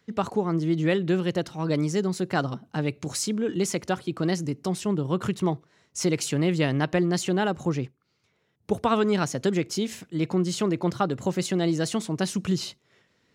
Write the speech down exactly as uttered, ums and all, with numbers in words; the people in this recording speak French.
Les parcours individuels devraient être organisés dans ce cadre, avec pour cible les secteurs qui connaissent des tensions de recrutement, sélectionnés via un appel national à projet. Pour parvenir à cet objectif, les conditions des contrats de professionnalisation sont assouplies.